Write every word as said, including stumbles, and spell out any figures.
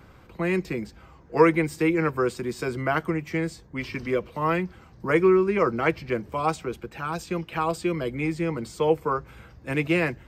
plantings. Oregon State University says macronutrients we should be applying regularly are nitrogen, phosphorus, potassium, calcium, magnesium, and sulfur. And again,